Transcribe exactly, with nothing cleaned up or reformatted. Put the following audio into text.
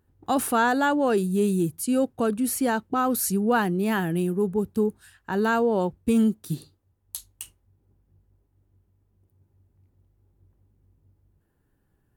Ọfà aláwọ̀ ìyeyè tí ó kọjú sí apá òsì wà ní àárín roboto aláwọ̀ píǹkì.